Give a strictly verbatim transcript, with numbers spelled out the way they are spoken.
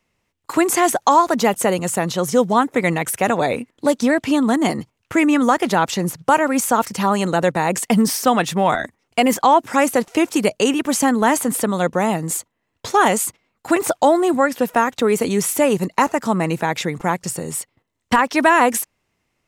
Quince has all the jet-setting essentials you'll want for your next getaway, like European linen, premium luggage options, buttery soft Italian leather bags, and so much more. And is all priced at fifty to eighty percent less than similar brands. Plus, Quince only works with factories that use safe and ethical manufacturing practices. Pack your bags